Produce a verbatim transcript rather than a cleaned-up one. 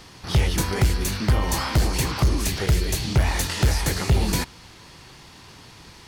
Yeah, you baby, go, move your groovy baby, back, let's make a move.